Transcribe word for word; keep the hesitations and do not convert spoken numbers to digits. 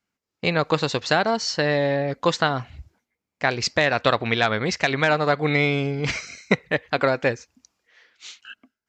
Είναι ο Κώστας ο Ψάρας. Ε, Κώστα, καλησπέρα τώρα που μιλάμε εμείς. Καλημέρα να τα ακούν οι ακροατές.